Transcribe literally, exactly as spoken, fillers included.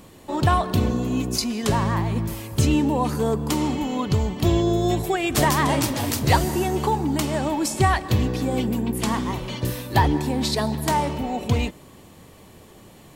一起来，寂寞和孤独不会再，让天空留下一片云彩，蓝天上再不会。